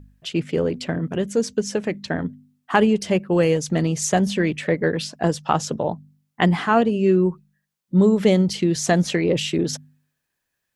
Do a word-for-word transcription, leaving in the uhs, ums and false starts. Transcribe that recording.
touchy-feely term, but it's a specific term. How do you take away as many sensory triggers as possible? And how do you move into sensory issues?